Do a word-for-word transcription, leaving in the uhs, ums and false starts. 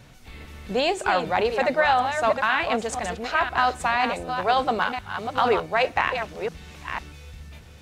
These are ready for the grill, so I am just going to pop outside and grill them up. I'll be right back.